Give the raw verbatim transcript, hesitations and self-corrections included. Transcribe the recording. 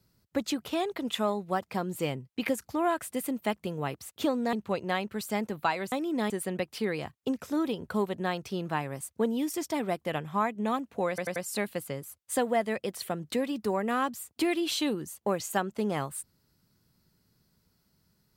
But you can control what comes in, because Clorox disinfecting wipes kill nine point nine percent of virus ninety-nine and bacteria, including COVID nineteen virus, when used as directed on hard, non-porous surfaces. So whether it's from dirty doorknobs, dirty shoes, or something else,